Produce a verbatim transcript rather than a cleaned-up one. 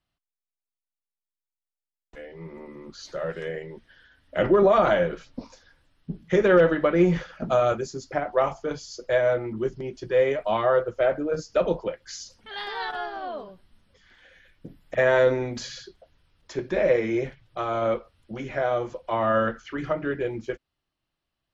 Starting, and we're live. Hey there, everybody. Uh, this is Pat Rothfuss, and with me today are the fabulous Doubleclicks. Hello. And today uh, we have our three hundred fiftieth